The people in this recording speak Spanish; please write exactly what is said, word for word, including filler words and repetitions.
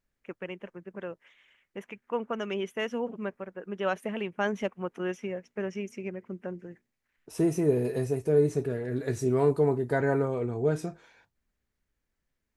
qué pena interrumpirte, pero es que con, cuando me dijiste eso, uf, me acordé- me llevaste a la infancia, como tú decías, pero sí, sígueme contando. Sí, sí, de- esa historia dice que el, el Simón como que carga lo- los huesos